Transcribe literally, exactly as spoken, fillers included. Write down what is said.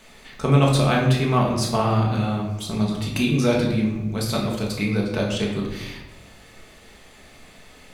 Kommen wir noch zu einem Thema, und zwar, äh, sagen wir so, die Gegenseite, die im Western oft als Gegenseite dargestellt wird.